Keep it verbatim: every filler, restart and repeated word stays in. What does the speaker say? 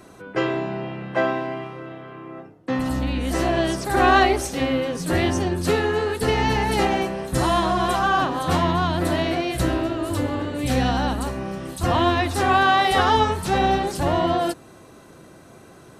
Jesus Christ is risen today. Hallelujah. Our triumphant hope.